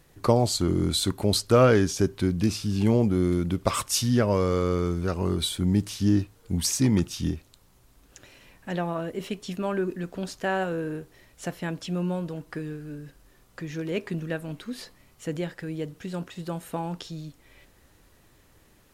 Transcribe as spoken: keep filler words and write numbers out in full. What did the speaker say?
Quand ce, ce constat et cette décision de, de partir euh, vers ce métier ou ces métiers? Alors euh, effectivement, le, le constat, euh, ça fait un petit moment donc, euh, que je l'ai, que nous l'avons tous. C'est-à-dire qu'il y a de plus en plus d'enfants qui,